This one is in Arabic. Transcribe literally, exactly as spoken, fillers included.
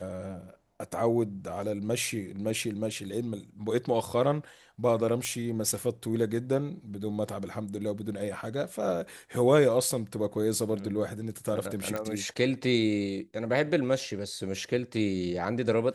اتعود على المشي المشي المشي العلم بقيت مؤخرا بقدر امشي مسافات طويله جدا بدون ما اتعب الحمد لله وبدون اي حاجه، فهوايه اصلا بتبقى كويسه برضو مم. الواحد ان انت تعرف انا تمشي انا كتير. مشكلتي، انا بحب المشي بس مشكلتي عندي ضربات